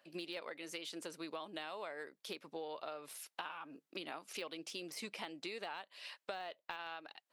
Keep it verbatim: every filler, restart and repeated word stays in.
Media organizations, as we well know, are capable of, um, you know, fielding teams who can do that. But um,